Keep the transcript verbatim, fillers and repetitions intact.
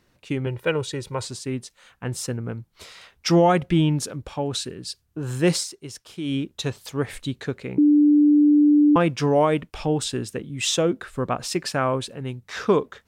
cumin, fennel seeds, mustard seeds, and cinnamon. Dried beans and pulses. This is key to thrifty cooking. Buy dried pulses that you soak for about six hours and then cook